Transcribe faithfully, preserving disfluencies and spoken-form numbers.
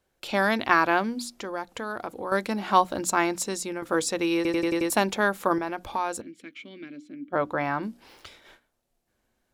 Karen Adams, Director of Oregon Health and Sciences University's Center for Menopause and Sexual Medicine program.